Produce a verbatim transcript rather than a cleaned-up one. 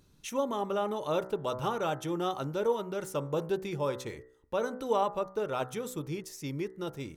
સ્વમામલાનો અર્થ બધા રાજ્યોના અંદરોઅંદર સંબંધથી હોય છે, પરંતુ આ ફક્ત રાજ્યો સુધી જ સીમિત નથી.